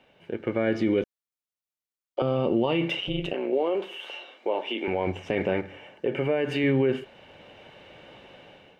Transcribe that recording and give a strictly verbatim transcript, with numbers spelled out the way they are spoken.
It provides you with uh, light, heat, and warmth. Well, heat and warmth, same thing. It provides you with